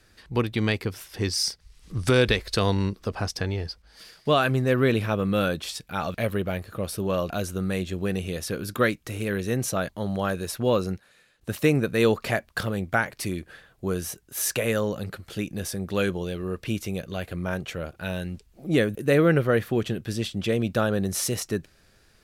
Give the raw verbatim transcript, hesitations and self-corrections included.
What did you make of his verdict on the past ten years? Well, I mean, they really have emerged out of every bank across the world as the major winner here. So it was great to hear his insight on why this was. And the thing that they all kept coming back to was scale and completeness and global. They were repeating it like a mantra. And, you know, they were in a very fortunate position. Jamie Dimon insisted